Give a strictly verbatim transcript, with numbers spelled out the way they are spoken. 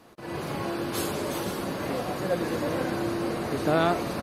Kita